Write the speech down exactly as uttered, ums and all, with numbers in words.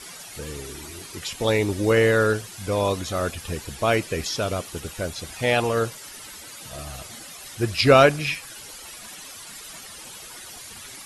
They explain where dogs are to take a bite. They set up the defensive handler. Uh, the judge